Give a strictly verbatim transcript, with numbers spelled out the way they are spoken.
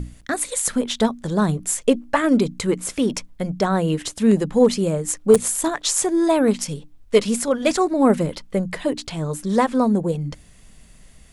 As he switched up the lights, it bounded to its feet and dived through the portieres with such celerity that he saw little more of it than coat-tails level on the wind.